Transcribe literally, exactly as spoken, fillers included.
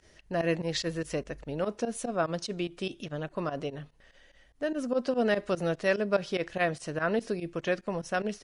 Narednih šezdesetak minuta sa vama će biti Ivana Komadina. Danas gotovo nepoznat Elebah je krajem sedamnaestog i početkom osamnaestog